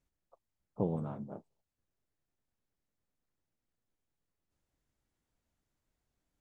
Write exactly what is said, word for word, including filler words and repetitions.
そうなんだ。